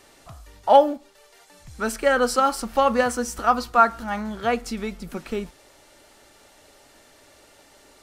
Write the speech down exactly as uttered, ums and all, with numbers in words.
Og hvad sker der så? Så får vi altså et straffespark, drenge. Rigtig vigtigt for Kate.